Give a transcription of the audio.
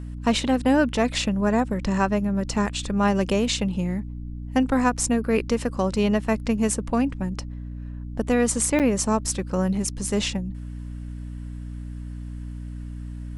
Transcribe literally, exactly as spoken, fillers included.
I should have no objection whatever to having him attached to my legation here, and perhaps no great difficulty in effecting his appointment, but there is a serious obstacle in his position.